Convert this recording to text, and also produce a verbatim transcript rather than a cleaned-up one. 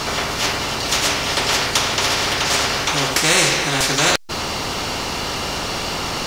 Okay, and after that